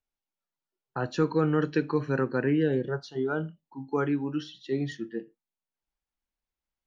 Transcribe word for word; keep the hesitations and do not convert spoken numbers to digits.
Atzoko Norteko Ferrokarrila irratsaioan kukuari buruz hitz egin zuten.